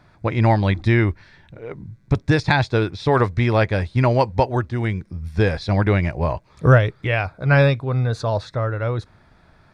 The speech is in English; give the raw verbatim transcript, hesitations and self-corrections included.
what you normally do. Uh, but this has to sort of be like a, you know what, but we're doing this and we're doing it well. Right. Yeah. And I think when this all started, I was